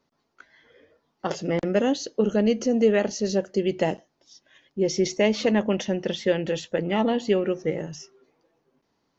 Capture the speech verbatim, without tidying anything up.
Els membres organitzen diverses activitats i assisteixen a concentracions espanyoles i europees.